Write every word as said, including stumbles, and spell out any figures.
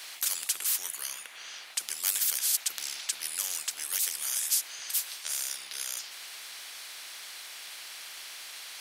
come to the foreground, to be manifest, to be to be known, to be recognized. And uh,